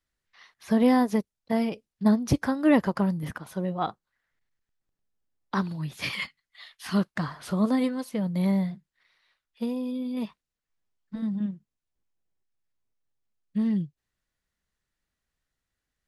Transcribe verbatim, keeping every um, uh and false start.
それは絶対、何時間ぐらいかかるんですか、それは。あ、もういいぜ。そっか、そうなりますよね。へえ、うんうん、うん。